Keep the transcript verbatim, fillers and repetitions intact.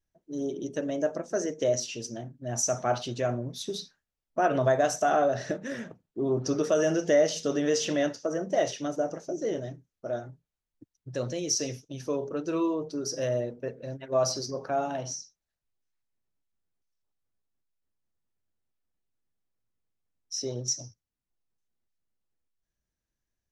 E, e também dá para fazer testes, né? Nessa parte de anúncios. Claro, não vai gastar o, tudo fazendo teste, todo investimento fazendo teste, mas dá para fazer, né? Pra... Então tem isso, infoprodutos, é, é, negócios locais. Sim, sim.